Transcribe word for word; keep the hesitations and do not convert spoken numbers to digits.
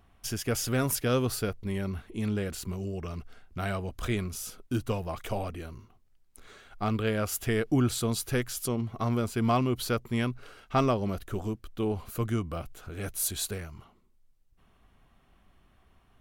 Den svenska översättningen inleds med orden "När jag var prins utav Arkadien". Andreas T. Olssons text, som används i Malmöuppsättningen, handlar om ett korrupt och förgubbat rättssystem.